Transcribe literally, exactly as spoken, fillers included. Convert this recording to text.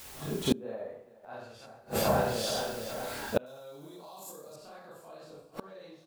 today as a sacrifice. Uh, we offer a sacrifice of praise